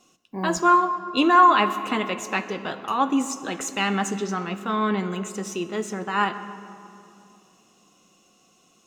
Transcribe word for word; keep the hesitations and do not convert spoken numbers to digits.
mm. as well. Email, I've kind of expected, but all these like spam messages on my phone and links to see this or that.